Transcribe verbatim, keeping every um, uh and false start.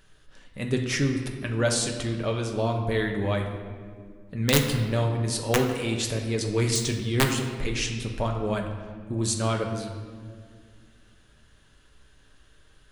and the truth and rectitude of his long-buried wife, and make him know in his old age that he has wasted years of patience upon one who was not of his